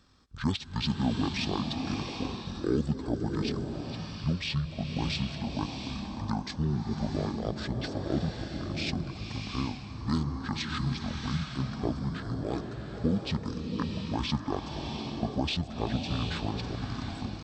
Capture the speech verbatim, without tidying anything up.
Just visit their website and quote all the coverages you want. You'll see Progressive directly, and their tool will provide options from other companies so you can compare. Then just choose the rate and coverage you like. Quote today at Progressive dot com. Progressive Casualty Insurance Company.